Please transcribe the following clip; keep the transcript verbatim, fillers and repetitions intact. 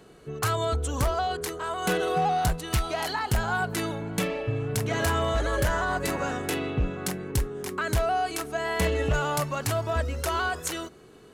I want to hold you, I want to hold you. Girl, I love you. Girl, I wanna love you well. I know you fell in love, but nobody got you.